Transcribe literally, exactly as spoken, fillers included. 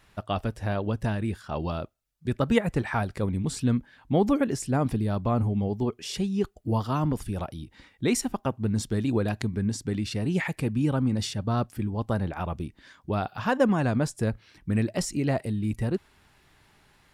ثقافتها وتاريخها. وبطبيعة الحال كوني مسلم، موضوع الإسلام في اليابان هو موضوع شيق وغامض في رأيي، ليس فقط بالنسبة لي ولكن بالنسبة لشريحة كبيرة من الشباب في الوطن العربي. وهذا ما لامسته من الأسئلة اللي ترد